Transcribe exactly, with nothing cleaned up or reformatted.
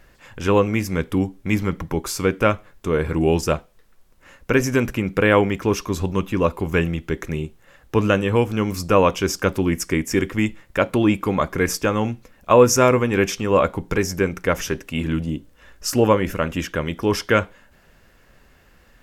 Že len my sme tu, my sme pupok sveta, to je hrôza. Prezidentkin prejav Mikloško zhodnotil ako veľmi pekný. Podľa neho v ňom vzdala česť katolíckej cirkvi, katolíkom a kresťanom, ale zároveň rečnila ako prezidentka všetkých ľudí. Slovami Františka Mikloška: